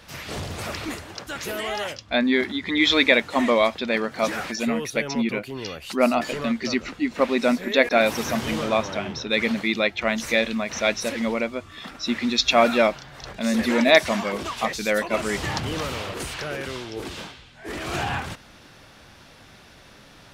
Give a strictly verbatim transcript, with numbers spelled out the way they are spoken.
And you you can usually get a combo after they recover because they're not expecting you to run up at them because you've, you've probably done projectiles or something the last time, so they're going to be like trying scared and like sidestepping or whatever, so you can just charge up and then do an air combo after their recovery.